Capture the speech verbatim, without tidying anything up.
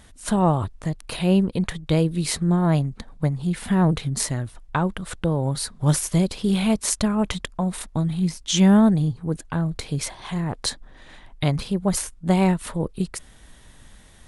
thought that came into Davy's mind when he found himself out of doors was that he had started off on his journey without his hat, and he was therefore ex-